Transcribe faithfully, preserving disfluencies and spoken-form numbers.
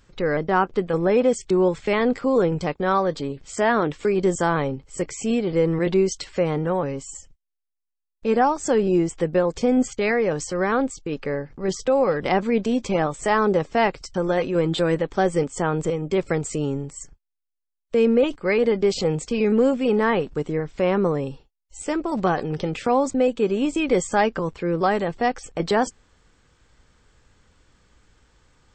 adopted the latest dual-fan cooling technology. Sound-free design succeeded in reduced fan noise. It also used the built-in stereo surround speaker, restored every detail sound effect to let you enjoy the pleasant sounds in different scenes. They make great additions to your movie night with your family. Simple button controls make it easy to cycle through light effects, adjust